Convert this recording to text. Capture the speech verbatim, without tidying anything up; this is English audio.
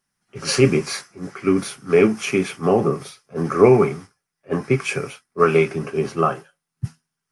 Exhibits include Meucci's models and drawings and pictures relating to his life.